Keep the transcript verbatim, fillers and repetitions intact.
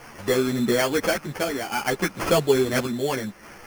day in and day out, which I can tell you, I, I take the subway in every morning,